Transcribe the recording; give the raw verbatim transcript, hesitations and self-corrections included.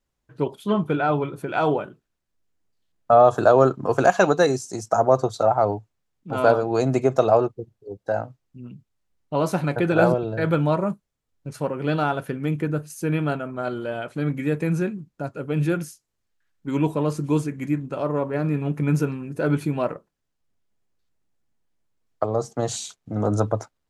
تقصدهم في الاول في الاول. اه، في الاول وفي الاخر بدأ يست- يستعبطوا بصراحة و... وفي اه. واند جيم طلعوا له كده وبتاع. مم. خلاص احنا كان كده في لازم الاول. نتقابل مرة، نتفرج لنا على فيلمين كده في السينما لما الافلام الجديدة تنزل بتاعت افنجرز. بيقولوا خلاص الجزء الجديد ده قرب، يعني ممكن ننزل نتقابل فيه مرة. خلصت، مش نبقى نظبطها.